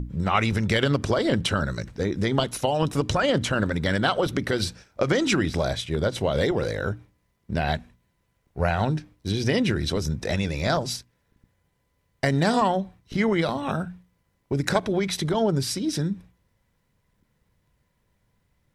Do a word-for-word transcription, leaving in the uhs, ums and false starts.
not even get in the play-in tournament. They they might fall into the play-in tournament again, and that was because of injuries last year. That's why they were there in that round. It was just injuries. It wasn't anything else. And now, here we are, with a couple weeks to go in the season.